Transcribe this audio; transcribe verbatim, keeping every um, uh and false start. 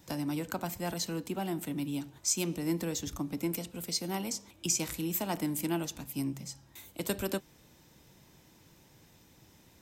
de mayor capacidad resolutiva a la enfermería, siempre dentro de sus competencias profesionales, y se agiliza la atención a los pacientes. Estos protocolos